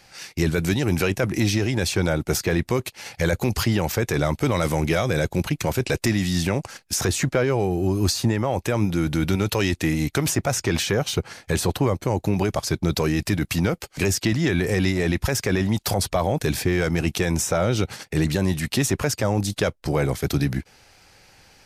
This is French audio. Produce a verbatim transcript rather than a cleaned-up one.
Et elle va devenir une véritable égérie nationale, parce qu'à l'époque, elle a compris, en fait, elle est un peu dans l'avant-garde, elle a compris qu'en fait, la télévision serait supérieure au, au cinéma en termes de, de, de notoriété. Et comme c'est pas ce qu'elle cherche, elle se retrouve un peu encombrée par cette notoriété de pin-up. Grace Kelly, elle, elle, est, elle est presque à la limite transparente, elle fait américaine sage, elle est bien éduquée, c'est presque un handicap pour elle, en fait, au début.